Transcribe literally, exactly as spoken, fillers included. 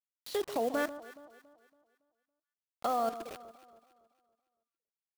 是头吗？呃，